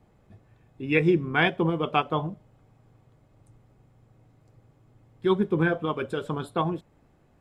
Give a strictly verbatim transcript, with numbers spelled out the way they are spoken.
यही मैं तुम्हें बताता हूं, क्योंकि तुम्हें अपना बच्चा समझता हूं।